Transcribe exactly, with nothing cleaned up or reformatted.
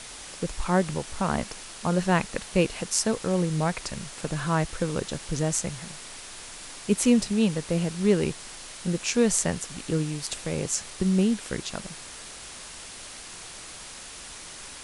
with pardonable pride, on the fact that fate had so early marked him for the high privilege of possessing her. It seemed to mean that they had really, in the truest sense of the ill-used phrase, been made for each other.